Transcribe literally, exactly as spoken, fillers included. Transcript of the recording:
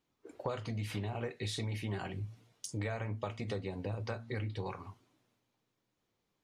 Quarti di finale e semifinali: gara in partita di andata e ritorno.